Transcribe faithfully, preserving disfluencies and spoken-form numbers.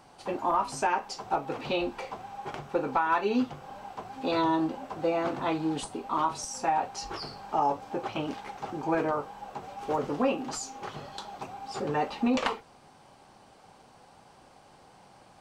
an offset of the pink for the body, and then I used the offset of the pink glitter for the wings. So let me